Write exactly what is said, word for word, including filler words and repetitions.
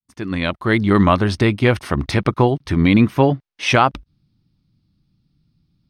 Instantly upgrade your Mother's Day gift from typical to meaningful. Shop